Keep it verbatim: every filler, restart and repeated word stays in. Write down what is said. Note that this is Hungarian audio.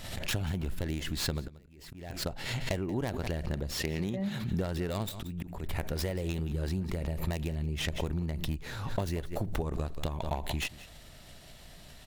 családja felé is vissza, meg az egész világ. Szóval erről órákat lehetne beszélni, de azért azt tudjuk, hogy hát az elején ugye az internet megjelenésekor mindenki azért kuporgatta a kis